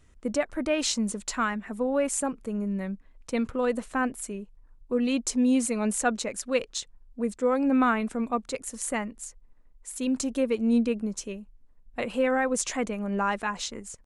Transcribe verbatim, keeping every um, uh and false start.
The depredations of time have always something in them to employ the fancy, or lead to musing on subjects which, withdrawing the mind from objects of sense, seem to give it new dignity. But here I was treading on live ashes.